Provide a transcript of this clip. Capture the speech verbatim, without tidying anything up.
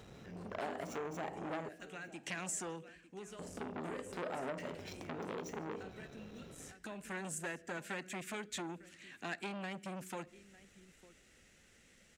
uh, says that the Atlantic Council was also a conference that uh, Fred referred to uh, in nineteen forty.